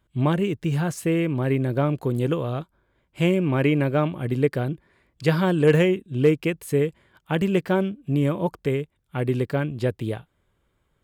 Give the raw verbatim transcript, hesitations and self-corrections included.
ᱢᱟᱨᱮ ᱤᱛᱤᱦᱟᱥ ᱥᱮ ᱢᱟᱨᱤ ᱱᱟᱜᱟᱢ ᱠᱚ ᱧᱮᱞᱚᱜᱼᱟ᱾ ᱦᱮᱸ ᱢᱟᱨᱤ ᱱᱟᱜᱟᱢ ᱟᱹᱰᱤ ᱞᱮᱠᱟᱱ ᱡᱟᱦᱟᱸ ᱞᱟᱹᱲᱦᱟᱹᱭ ᱞᱟᱹᱭ ᱠᱮᱫ ᱥᱮ ᱟᱹᱰᱤ ᱞᱮᱠᱟᱱ ᱱᱤᱭᱟᱹ ᱚᱠᱛᱮ ᱟᱹᱰᱤ ᱞᱮᱠᱟᱱ ᱡᱟᱹᱛᱤᱭᱟᱜ